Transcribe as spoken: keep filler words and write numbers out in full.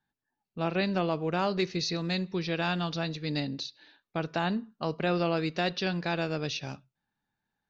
La renda laboral difícilment pujarà en els anys vinents; per tant, el preu de l'habitatge encara ha de baixar.